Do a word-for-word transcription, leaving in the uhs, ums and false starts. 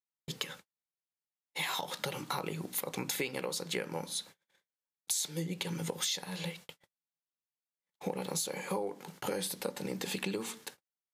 Jag hatar dem allihop för att de tvingade oss att gömma oss. Att smyga med vår kärlek. Hålla den så hård mot bröstet att den inte fick luft.